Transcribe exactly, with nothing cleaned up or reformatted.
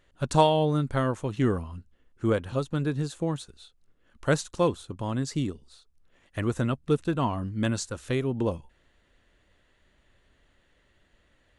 A tall and powerful Huron, who had husbanded his forces, pressed close upon his heels, and with an uplifted arm menaced a fatal blow.